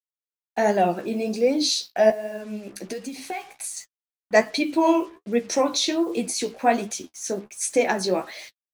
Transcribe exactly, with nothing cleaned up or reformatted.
Alors, in English, um, the defects that people reproach you, it's your quality. So stay as you are.